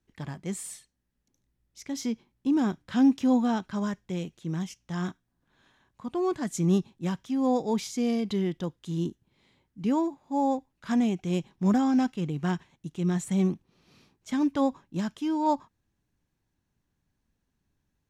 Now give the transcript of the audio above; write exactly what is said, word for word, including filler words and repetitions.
からです。しかし今環境が変わってきました。子どもたちに野球を教えるとき、両方兼ねてもらわなければいけません。ちゃんと野球を